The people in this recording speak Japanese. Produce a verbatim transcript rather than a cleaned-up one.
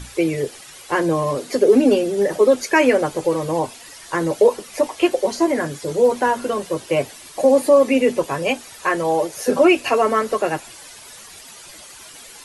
っていう、あの、ちょっと海にほど近いようなところの、あの、お、そこ結構おしゃれなんですよ。ウォーターフロントって、高層ビルとかね、あの、すごいタワマンとかが